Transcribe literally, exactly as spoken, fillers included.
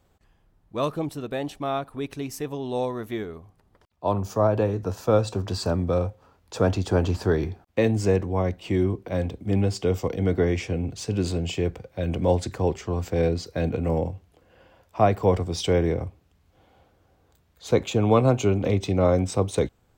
Welcome to the Benchmark Weekly Civil Law Review. On Friday, the first of December, twenty twenty-three, N Z Y Q and Minister for Immigration, Citizenship and Multicultural Affairs and Anor, High Court of Australia. Section one hundred eighty-nine, subsection